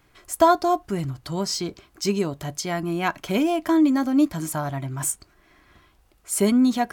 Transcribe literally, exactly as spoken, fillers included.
スタートアップへの投資、事業立ち上げや経営管理などに携わられます。せんにひゃく